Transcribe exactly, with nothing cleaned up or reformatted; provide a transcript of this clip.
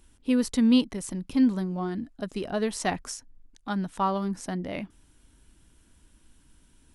He was to meet this enkindling one of the other sex on the following Sunday.